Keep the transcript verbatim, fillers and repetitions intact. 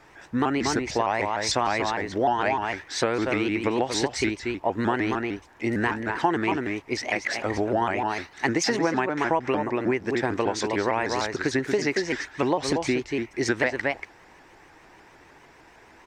money supply size y, so the velocity of money in that economy is x over y. And this is where my problem with the term velocity arises, because in physics, velocity is a vector.